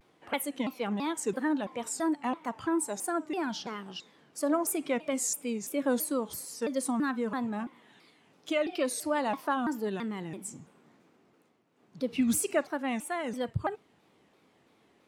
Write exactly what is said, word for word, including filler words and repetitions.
pratique infirmière, c'est de rendre la personne apte à prendre sa santé en charge, selon ses capacités, ses ressources, de son environnement, quelle que soit la phase de la maladie. Depuis aussi quatre-vingt-seize, le premier